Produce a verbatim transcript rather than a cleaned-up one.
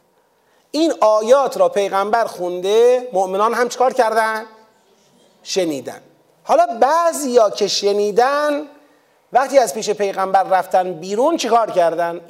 این آیات را پیغمبر خونده، مؤمنان هم چکار کردن؟ شنیدن. حالا بعضیا که شنیدن وقتی از پیش پیغمبر رفتن بیرون چیکار کردن؟